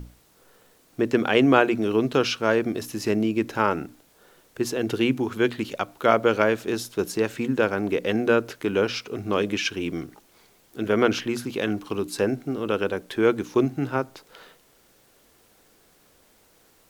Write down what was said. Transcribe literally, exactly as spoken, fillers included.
Mit dem einmaligen Runterschreiben ist es ja nie getan. Bis ein Drehbuch wirklich abgabereif ist, wird sehr viel daran geändert, gelöscht und neu geschrieben. Und wenn man schließlich einen Produzenten oder Redakteur gefunden hat,